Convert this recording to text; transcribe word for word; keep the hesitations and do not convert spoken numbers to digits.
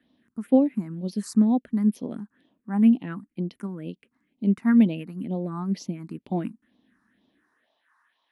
Before him was a small peninsula running out into the lake and terminating in a long sandy point.